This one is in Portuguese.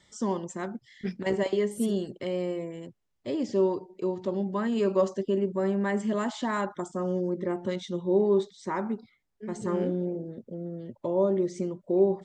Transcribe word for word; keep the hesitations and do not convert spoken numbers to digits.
sono, sabe? Mas aí, assim, Sim. é, é isso, eu, eu tomo banho e eu gosto daquele banho mais relaxado, passar um hidratante no rosto, sabe? Passar Uhum. um, um óleo, assim, no corpo.